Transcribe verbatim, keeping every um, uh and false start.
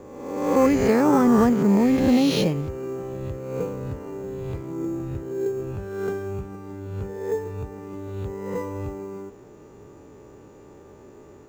four zero one one for more information.